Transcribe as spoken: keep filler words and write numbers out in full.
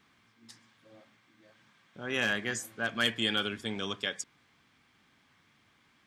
Oh yeah, I guess that might be another thing to look at.